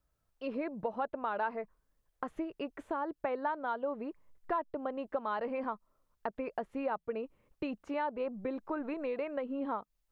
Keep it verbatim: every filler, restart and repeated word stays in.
ਇਹ ਬਹੁਤ ਮਾੜਾ ਹੈ! ਅਸੀਂ ਇੱਕ ਸਾਲ ਪਹਿਲਾਂ ਨਾਲੋਂ ਵੀ ਘੱਟ ਮਨੀ ਕਮਾ ਰਹੇ ਹਾਂ ਅਤੇ ਅਸੀਂ ਆਪਣੇ ਟੀਚਿਆਂ ਦੇ ਬਿਲਕੁਲ ਵੀ ਨੇੜੇ ਨਹੀਂ ਹਾਂ।